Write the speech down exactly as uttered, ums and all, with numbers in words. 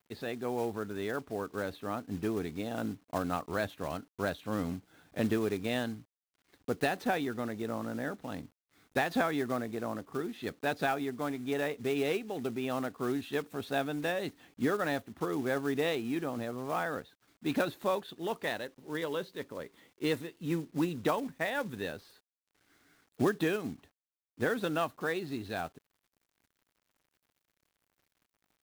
They say go over to the airport restaurant and do it again, or not restaurant, restroom, and do it again. But that's how you're going to get on an airplane. That's how you're going to get on a cruise ship. That's how you're going to get a, be able to be on a cruise ship for seven days. You're going to have to prove every day you don't have a virus. Because, folks, look at it realistically. If you we don't have this, we're doomed. There's enough crazies out there.